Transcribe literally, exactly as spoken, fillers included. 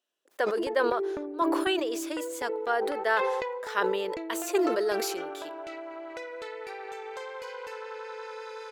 ꯇꯕꯒꯤꯗꯃꯛ ꯃꯈꯣꯏꯅ ꯏꯁꯩ ꯁꯛꯄ ꯑꯗꯨꯗ ꯈꯥꯃꯦꯟ ꯑꯁꯤꯟꯕ ꯂꯪꯁꯤꯟꯈꯤ꯫